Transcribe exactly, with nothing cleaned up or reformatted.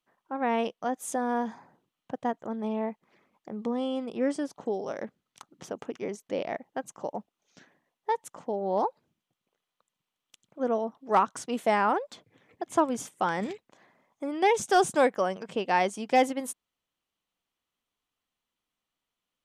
All right, let's uh put that one there. And Blaine, yours is cooler. So put yours there. That's cool. That's cool. Little rocks we found. That's always fun. And they're still snorkeling. Okay, guys, you guys have been